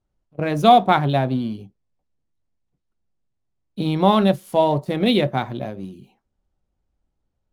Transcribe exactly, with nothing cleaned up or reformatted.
رضا پهلوی، ایمان فاطمه پهلوی.